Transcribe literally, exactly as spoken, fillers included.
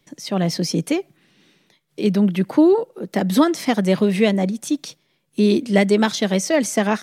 sur la société. Et donc, du coup, tu as besoin de faire des revues analytiques. Et la démarche R S E, elle sert à